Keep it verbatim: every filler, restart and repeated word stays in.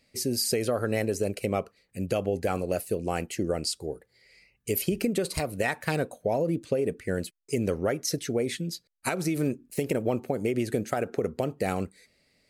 Cesar Hernandez then came up and doubled down the left field line, two runs scored. If he can just have that kind of quality plate appearance in the right situations, I was even thinking at one point maybe he's going to try to put a bunt down